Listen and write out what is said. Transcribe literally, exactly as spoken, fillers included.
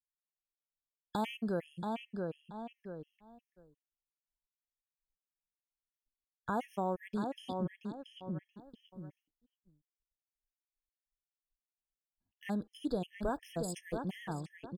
angry, angry, angry, angry. I've already, I've already, I've already, I've already eaten. I'm eating breakfast right now.